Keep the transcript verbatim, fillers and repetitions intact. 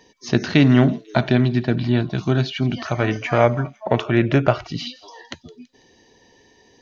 Cette réunion a permis d'établir des relations de travail durables entre les deux parties.